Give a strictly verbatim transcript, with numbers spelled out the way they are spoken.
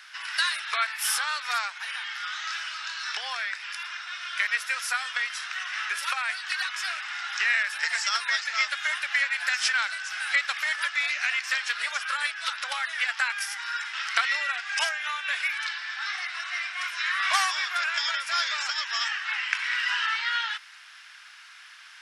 But Salva, boy, can he still salvage this fight? Yes, because it appeared, to, it appeared to be an intentional. It appeared to be an intention. He was trying to thwart the attacks. Taduran pouring on the heat. Oh, oh big right hand by Salva.